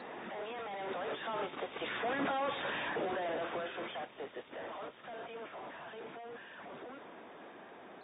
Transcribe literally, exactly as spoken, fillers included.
Bei mir in meinem Deutschraum ist es die Fulmhaus oder in der Vorschulklasse ist es der Holzkantin vom Caribou und